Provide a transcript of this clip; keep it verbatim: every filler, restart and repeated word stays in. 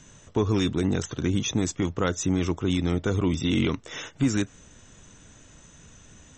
поглиблення стратегічної співпраці між Україною та Грузією. Візит